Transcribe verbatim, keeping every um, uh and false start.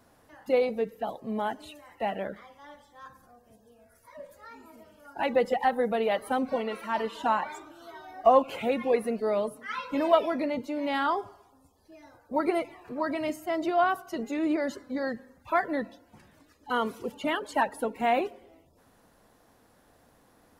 David felt much better. I bet you everybody at some point has had a shot. Okay, boys and girls, you know what we're going to do now? We're going to we're going to send you off to do your your partner um, with champ checks, okay?